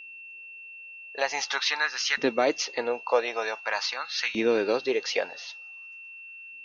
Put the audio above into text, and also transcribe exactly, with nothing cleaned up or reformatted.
Las instrucciones de siete bytes en un código de operación seguido de dos direcciones.